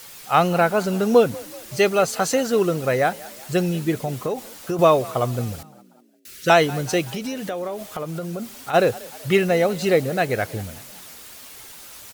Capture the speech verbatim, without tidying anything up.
आं रागा जोंदोंमोन जेब्ला सासे जौ लोंग्राया जोंनि बिरखंखौ गोबाव खालामदोंमोन, जाय मोनसे गिदिर दावराव खालामदोंमोन आरो बिरनायाव जिरायनो नागिराखैमोन।